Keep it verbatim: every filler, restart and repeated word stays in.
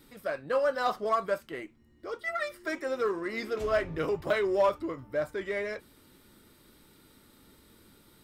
that no one else will investigate. Don't you really think that there's a reason why nobody wants to investigate it?